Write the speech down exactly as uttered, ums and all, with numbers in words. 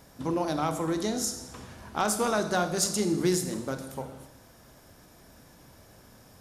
Borno and Afar regions, as well as diversity in reasoning, but for